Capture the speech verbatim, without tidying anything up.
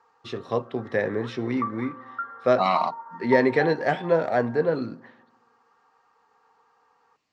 الخط وما بتعملش و، و. ف آه. يعني كانت إحنا عندنا ال